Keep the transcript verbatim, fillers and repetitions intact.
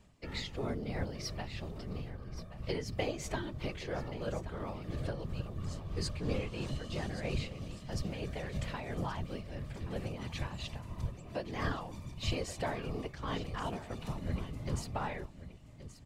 extraordinarily special to me. It is based on a picture of a little girl in the Philippines whose community for generations has made their entire livelihood from living in a trash dump. But now, she is starting to climb out of her poverty, inspired